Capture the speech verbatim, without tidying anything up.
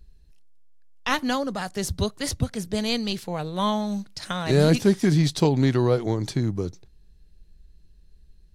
I've known about this book. This book has been in me for a long time. Yeah, I think that he's told me to write one too, but